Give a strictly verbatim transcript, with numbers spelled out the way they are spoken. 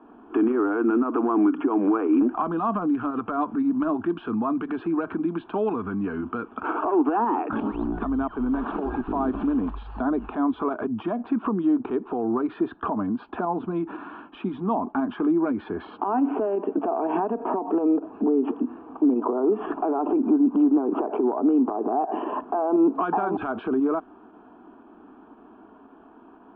De Niro and another one with John Wayne. I mean, I've only heard about the Mel Gibson one because he reckoned he was taller than you, but... Oh, that! Coming up in the next forty-five minutes, Thanet councillor ejected from UKIP for racist comments tells me she's not actually racist. I said that I had a problem with Negroes, and I think you, you know exactly what I mean by that. Um, I don't, actually. You'll have